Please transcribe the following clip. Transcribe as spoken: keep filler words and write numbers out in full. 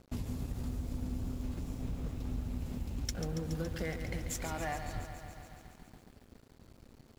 Oh, look at it. It's got a